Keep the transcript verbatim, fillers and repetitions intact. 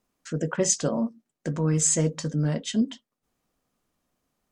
"For the crystal," the boy said to the merchant.